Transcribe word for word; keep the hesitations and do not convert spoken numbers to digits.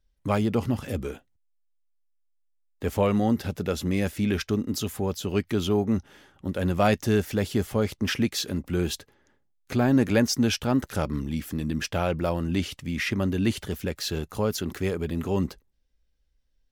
war jedoch noch Ebbe. Der Vollmond hatte das Meer viele Stunden zuvor zurückgesogen und eine weite Fläche feuchten Schlicks entblößt. Kleine glänzende Strandkrabben liefen in dem stahlblauen Licht wie schimmernde Lichtreflexe kreuz und quer über den Grund.